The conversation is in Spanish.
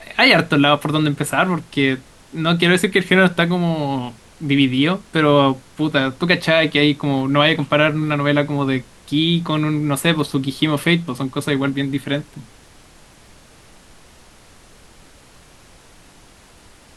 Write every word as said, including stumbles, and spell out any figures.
hay hartos lados por donde empezar, porque no quiero decir que el género está como dividido, pero puta, tú cachai que hay como, no hay a comparar una novela como de Ki con un, no sé, pues Tsukihime Fate, pues son cosas igual bien diferentes.